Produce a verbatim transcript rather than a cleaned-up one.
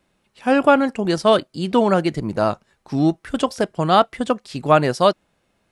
혈관을 통해서 이동을 하게 됩니다. 구 표적세포나 표적기관에서